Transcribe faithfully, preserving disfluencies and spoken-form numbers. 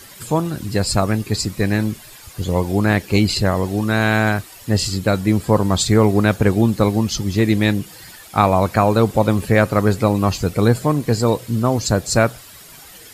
telèfon, ja saben que si tenen pues, alguna queixa, alguna necessitat d'informació, alguna pregunta, algun suggeriment a l'alcalde, ho poden fer a través del nostre telèfon, que és el nou set set,